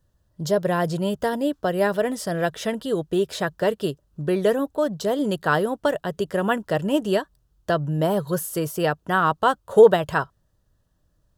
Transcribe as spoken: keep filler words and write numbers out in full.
जब राजनेता ने पर्यावरण संरक्षण की उपेक्षा करके बिल्डरों को जल निकायों पर अतिक्रमण करने दिया तब मैं गुस्से से अपना आपा खो बैठा।